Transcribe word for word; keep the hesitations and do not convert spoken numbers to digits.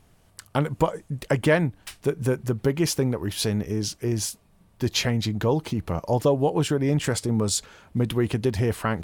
And but again, the, the the biggest thing that we've seen is is the changing goalkeeper. Although what was really interesting was midweek, I did hear Frank